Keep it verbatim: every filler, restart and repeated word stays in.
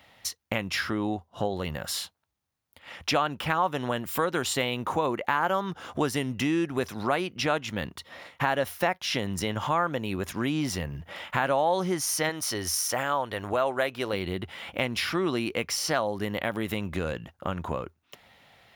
and true holiness. John Calvin went further, saying, quote, Adam was endued with right judgment, had affections in harmony with reason, had all his senses sound and well regulated, and truly excelled in everything good, unquote.